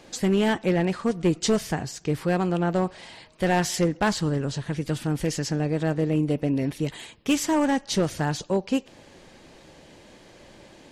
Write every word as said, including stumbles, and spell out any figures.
Tenía el anejo de Chozas, que fue abandonado tras el paso de los ejércitos franceses en la Guerra de la Independencia. ¿Qué es ahora Chozas o qué